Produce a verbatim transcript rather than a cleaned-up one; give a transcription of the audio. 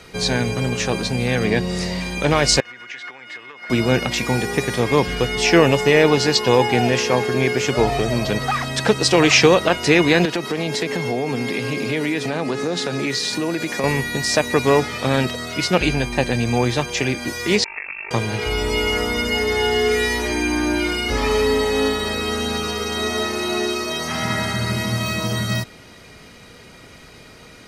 Um, animal shelters in the area, and I said we were just going to look. We weren't actually going to pick a dog up, but sure enough, there was this dog in this shelter near Bishop Auckland. And to cut the story short, that day we ended up bringing Tinker home, and he, here he is now with us, and he's slowly become inseparable. And he's not even a pet anymore. He's actually he's family.